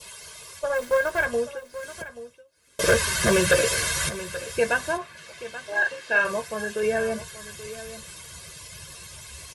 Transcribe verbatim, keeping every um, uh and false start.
Bueno, es bueno para muchos, es bueno para muchos. Pero no me interesa, no me interesa. ¿Qué pasó? ¿Qué pasó? Estábamos cuando tú ya vienes, cuando tú ya vienes.